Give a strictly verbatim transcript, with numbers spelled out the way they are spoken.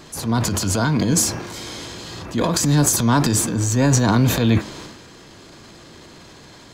Tomate zu sagen ist, die Ochsenherztomate ist sehr, sehr anfällig